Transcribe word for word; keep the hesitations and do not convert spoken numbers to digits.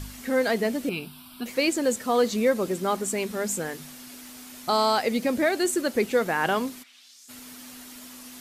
Current identity. The face in his college yearbook is not the same person. Uh, if you compare this to the picture of Adam,